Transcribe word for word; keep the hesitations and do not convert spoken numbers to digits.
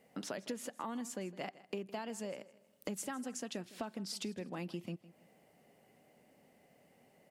It's like, just honestly, that it, that is a, it sounds like such a fucking stupid, wanky thing